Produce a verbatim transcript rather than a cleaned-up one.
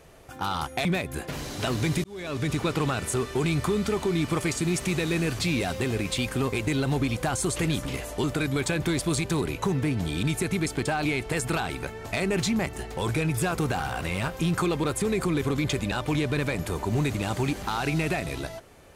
A E-Med. Dal ventidue al ventiquattro marzo, un incontro con i professionisti dell'energia, del riciclo e della mobilità sostenibile. Oltre duecento espositori, convegni, iniziative speciali e test drive. EnergyMed, organizzato da ANEA in collaborazione con le province di Napoli e Benevento, Comune di Napoli, Arin ed Enel.